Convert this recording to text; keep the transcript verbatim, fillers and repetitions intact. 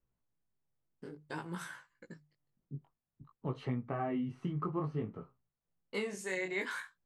Gama. Ochenta y cinco por ciento. ¿En serio?